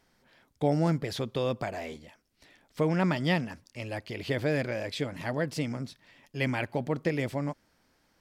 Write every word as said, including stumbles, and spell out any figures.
¿Cómo empezó todo para ella? Fue una mañana en la que el jefe de redacción, Howard Simmons, le marcó por teléfono